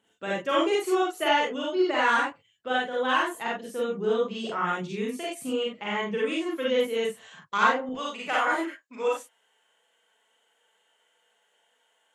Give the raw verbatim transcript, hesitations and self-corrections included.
But don't get too upset. We'll be back. But the last episode will be on June sixteenth. And the reason for this is I will be gone most